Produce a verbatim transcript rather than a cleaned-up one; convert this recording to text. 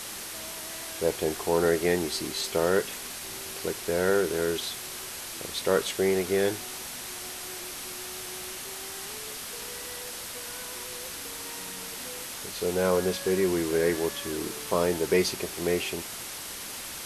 Left hand corner again, you see start. Click there, there's a start screen again. And so now in this video we were able to find the basic information